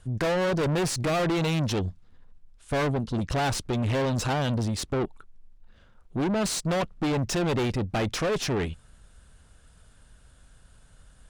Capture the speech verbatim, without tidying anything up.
God and this guardian angel," fervently clasping Helen's hand as he spoke, "we must not be intimidated by treachery.